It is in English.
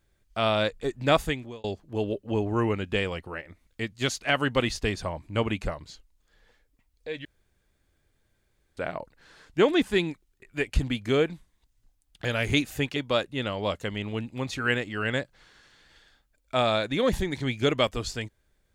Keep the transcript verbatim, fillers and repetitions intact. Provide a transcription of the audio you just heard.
uh, it, nothing will, will will ruin a day like rain. It just everybody stays home. Nobody comes. And you're out. The only thing that can be good, and I hate thinking, but you know, look, I mean, when once you're in it, you're in it. Uh, the only thing that can be good about those things